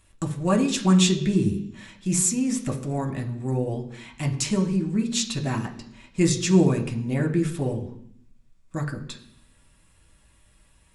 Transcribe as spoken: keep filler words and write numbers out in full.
of what each one should be, he sees the form and role, and till he reach to that, his joy can ne'er be full. Ruckert.